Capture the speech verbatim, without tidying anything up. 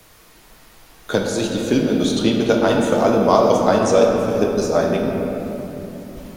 Könnte sich die Filmindustrie bitte ein für alle Mal auf ein Seitenverhältnis einigen?